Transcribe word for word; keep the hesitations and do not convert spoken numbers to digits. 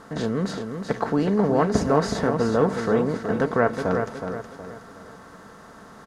A queen once lost her beloved ring in the grapevine.